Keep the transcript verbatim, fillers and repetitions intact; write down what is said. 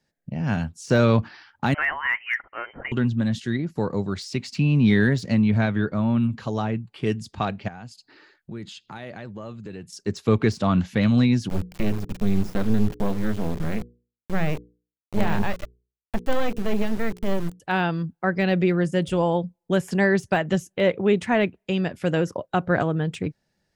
Yeah. So I know children's ministry for over sixteen years, and you have your own Collide Kids podcast, which I, I love that it's it's focused on families with kids between seven and twelve years old, right? Right. Yeah. I, I feel like the younger kids um, are going to be residual listeners, but this it, we try to aim it for those upper elementary